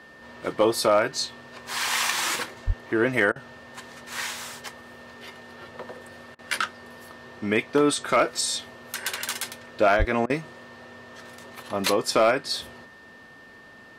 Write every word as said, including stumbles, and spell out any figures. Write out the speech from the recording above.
at both sides, here and here. Make those cuts diagonally on both sides.